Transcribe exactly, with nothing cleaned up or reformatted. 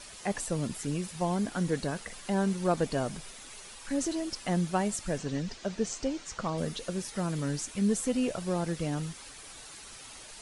Excellencies Von Underduck and Rub-a-Dub, President and Vice President of the States College of Astronomers in the city of Rotterdam.